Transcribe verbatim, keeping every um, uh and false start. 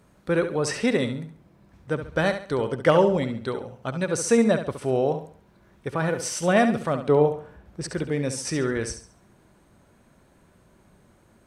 but it was hitting the back door, the gull-wing door. I've never seen that before. If I had have slammed the front door, this could have been a serious